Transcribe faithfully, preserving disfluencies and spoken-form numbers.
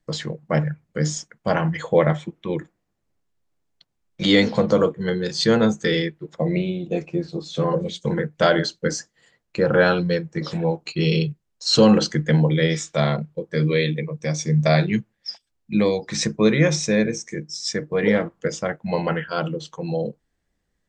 negocio, bueno, pues para mejor a futuro. Y en cuanto a lo que me mencionas de tu familia, que esos son los comentarios, pues que realmente como que son los que te molestan o te duelen o te hacen daño, lo que se podría hacer es que se podría empezar como a manejarlos